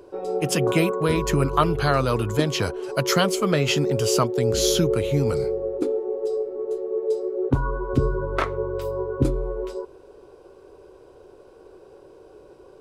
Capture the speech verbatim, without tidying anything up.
It's a gateway to an unparalleled adventure, a transformation into something superhuman.